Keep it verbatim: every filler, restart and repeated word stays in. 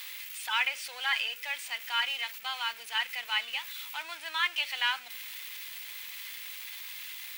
साढ़े सोलह एकड़ सरकारी रकबा वागुजार करवा लिया और मुल्जिमान के खिलाफ